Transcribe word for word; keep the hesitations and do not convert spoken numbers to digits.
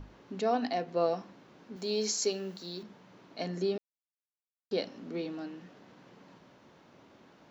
John Eber, Lee Seng Gee and Lim Siang Keat Raymond